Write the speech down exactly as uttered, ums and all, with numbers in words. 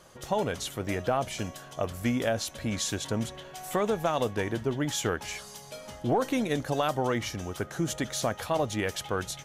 Proponents for the adoption of V S P systems further validated the research. Working in collaboration with acoustic psychology experts,